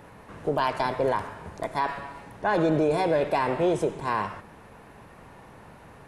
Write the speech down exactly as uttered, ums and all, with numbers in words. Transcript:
ครูบาอาจารย์เป็นหลักนะครับก็ยินดีให้บริการพี่สิทธา